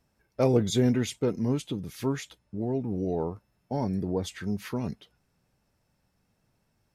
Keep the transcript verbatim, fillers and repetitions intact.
Alexander spent most of the First World War on the Western Front.